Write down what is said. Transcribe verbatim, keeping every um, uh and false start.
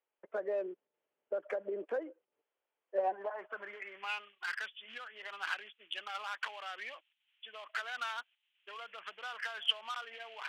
tageen dadka dhintay ilaahay sabriyo iimaan ka siiyo iyagana naxariista janno Allah ka waraabiyo sidoo kalena dawladda federaalka ee Soomaaliya